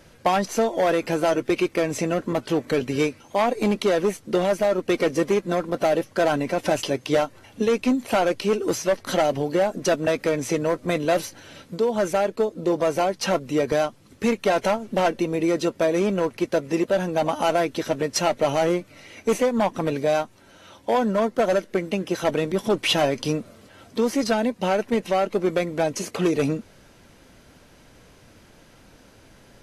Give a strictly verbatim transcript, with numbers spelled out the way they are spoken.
पाँच सौ और एक हजार रूपए के करेंसी नोट मतरूक कर दिए और इनकी एवज दो हजार रूपए का जदीद नोट मुतारिफ कराने का फैसला किया। लेकिन सारा खेल उस वक्त खराब हो गया जब नए करेंसी नोट में लफ्ज दो हजार को दो बाजार छाप दिया गया। फिर क्या था, भारतीय मीडिया जो पहले ही नोट की तब्दीली पर हंगामा आराई की खबरें छाप रहा है, इसे मौका मिल गया और नोट पर गलत प्रिंटिंग की खबरें भी खूब शाया की। दूसरी जानिब भारत में इतवार को भी बैंक ब्रांचेस खुली रहीं।